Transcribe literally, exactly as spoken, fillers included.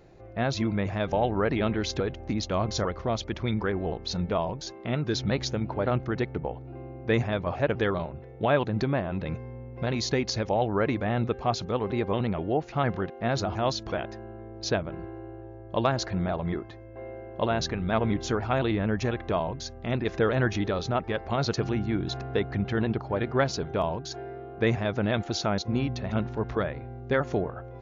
As you may have already understood, these dogs are a cross between gray wolves and dogs, and this makes them quite unpredictable. They have a head of their own, wild and demanding. Many states have already banned the possibility of owning a wolf hybrid as a house pet. seven. Alaskan Malamute. Alaskan Malamutes are highly energetic dogs, and if their energy does not get positively used, they can turn into quite aggressive dogs. They have an emphasized need to hunt for prey. Therefore,